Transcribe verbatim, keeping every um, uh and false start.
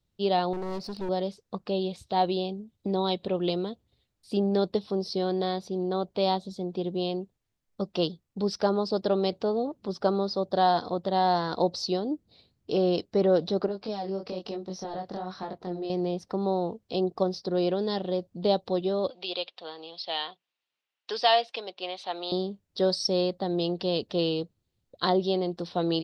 ir a uno de esos lugares, ok, está bien, no hay problema. Si no te funciona, si no te hace sentir bien, ok, buscamos otro método, buscamos otra, otra opción, eh, pero yo creo que algo que hay que empezar a trabajar también es como en construir una red de apoyo directo, Dani. O sea, tú sabes que me tienes a mí, yo sé también que, que alguien en tu familia